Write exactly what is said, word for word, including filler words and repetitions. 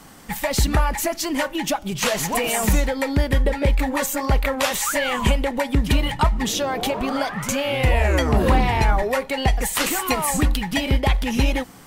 Fashion my attention, help you drop your dress down. Fiddle a little to make a whistle like a ref sound. And the way you get it up, I'm sure I can't be let down. Wow, working like assistants. We can get it, I can hit it.